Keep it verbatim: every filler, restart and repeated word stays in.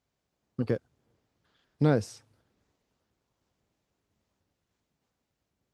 Ok, nice.